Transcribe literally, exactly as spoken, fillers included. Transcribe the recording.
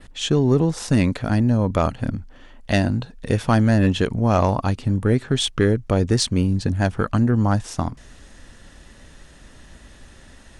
She'll little think I know about him, and, if I manage it well, I can break her spirit by this means and have her under my thumb.